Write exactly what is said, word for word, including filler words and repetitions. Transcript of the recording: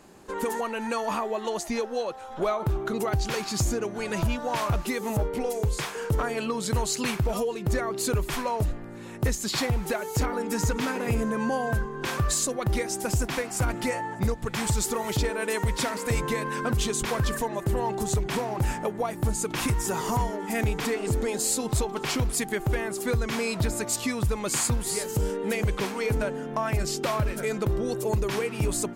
They wanna know how I lost the award. Well, congratulations to the winner, he won. I give him applause. I ain't losing no sleep, but hold it down to the flow. It's a shame that talent doesn't matter anymore. So I guess that's the thanks I get. No producers throwing shit at every chance they get. I'm just watching from a throne cause I'm grown. A wife and some kids at home. Any day it's been suits over troops. If your fans feeling me, just excuse the masseuse. Yes. Name a career that I ain't started. In the booth on the radio,